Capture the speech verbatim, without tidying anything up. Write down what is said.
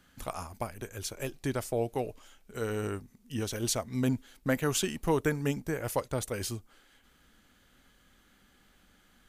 arbejde, altså alt det, der foregår øh, i os alle sammen. Men man kan jo se på den mængde af folk, der er stresset.